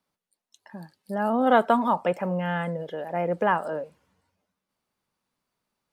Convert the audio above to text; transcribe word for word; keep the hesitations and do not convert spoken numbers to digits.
ค่ะ แล้วเราต้องออกไปทำงาน หรือ หรืออะไรหรือเปล่าเอ่ย?